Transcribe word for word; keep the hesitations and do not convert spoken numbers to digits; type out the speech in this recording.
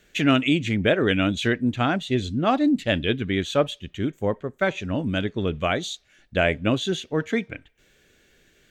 On Aging Better in Uncertain Times is not intended to be a substitute for professional medical advice, diagnosis, or treatment.